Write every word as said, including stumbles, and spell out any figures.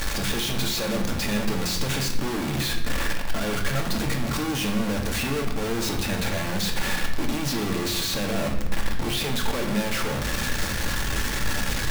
sufficient to set up a tent in the stiffest breeze. I have come to the conclusion that the fewer poles a tent has, the easier it is to set up, which seems quite natural.